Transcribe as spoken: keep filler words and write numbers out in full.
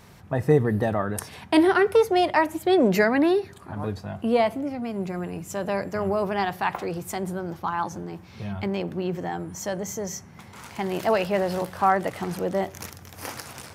My favorite dead artist. And aren't these made? Are these made in Germany? I believe so. Yeah, I think these are made in Germany. So they're they're woven at a factory. He sends them the files, and they yeah. and they weave them. So this is kind of neat. Oh wait, here there's a little card that comes with it.